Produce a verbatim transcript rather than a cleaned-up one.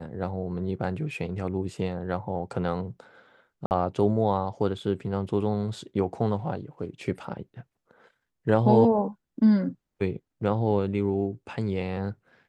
然后我们一般就选一条路线，然后可能啊、周末啊，或者是平常周中是有空的话，也会去爬一下。然后哦，嗯，对，然后例如攀岩，